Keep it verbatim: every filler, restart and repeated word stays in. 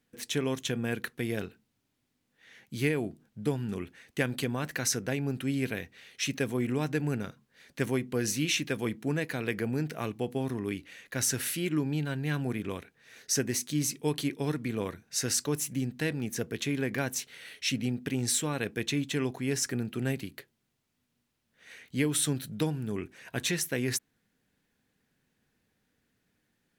celor ce merg pe el. Eu, Domnul, te-am chemat ca să dai mântuire și te voi lua de mână, te voi păzi și te voi pune ca legământ al poporului, ca să fii lumina neamurilor, să deschizi ochii orbilor, să scoți din temniță pe cei legați și din prinsoare pe cei ce locuiesc în întuneric. Eu sunt Domnul, acesta este